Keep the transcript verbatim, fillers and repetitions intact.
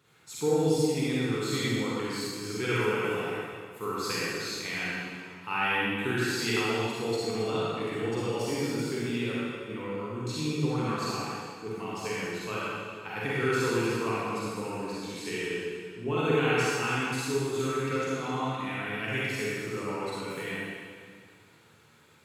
Sproles eating into the receiving work is, is a bit of a red flag for Sanders, and I'm curious to see how long Sproles can hold up. If he holds up all season, this could be a, you know, a routine thorn in our side with Miles Sanders, but I think there is still reason for optimism for all the reasons you stated. One of the guys I'm still reserving judgment on, and I, I hate to say this because I've always been a fan,